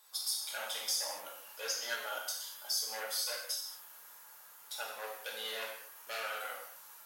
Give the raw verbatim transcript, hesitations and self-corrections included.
Kingston Besniamat Asumerset Tanhor Benia Marago